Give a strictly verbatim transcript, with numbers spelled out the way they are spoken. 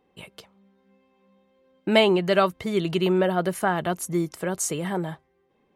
Mängder av pilgrimer hade färdats dit för att se henne.